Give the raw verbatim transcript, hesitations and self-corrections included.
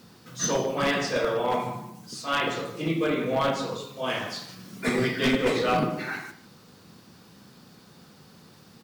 So plants that are along the side, so if anybody wants those plants, we dig those up